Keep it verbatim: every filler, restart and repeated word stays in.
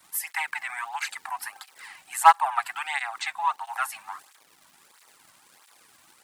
Сите епидемиолошки проценки и затоа Македонија ја очекува долга зима.